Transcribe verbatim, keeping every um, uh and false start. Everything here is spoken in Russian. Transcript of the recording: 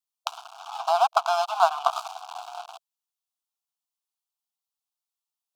Давай поговорим о рыбах.